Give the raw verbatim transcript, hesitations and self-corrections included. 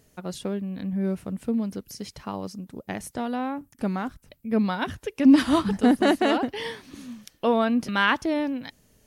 Schulden in Höhe von fünfundsiebzigtausend U S-Dollar gemacht. Gemacht, genau, das ist das Wort. Und Martin